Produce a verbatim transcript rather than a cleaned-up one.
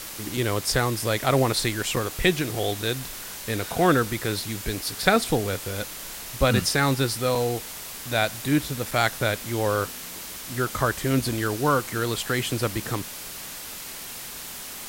you know, it sounds like, I don't want to say you're sort of pigeonholed in a corner because you've been successful with it, but mm. it sounds as though that due to the fact that your your cartoons and your work, your illustrations have become